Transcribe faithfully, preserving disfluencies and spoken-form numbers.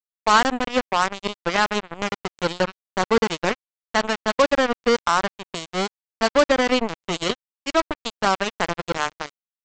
பாரம்பரிய பாணியில் விழாவை முன்னெடுத்துச் செல்லும் சகோதரிகள் தங்கள் சகோதரருக்கு ஆரத்தி செய்து சகோதரரின் நெற்றியில் சிவப்பு டீக்காவை தடவுகிறார்கள்.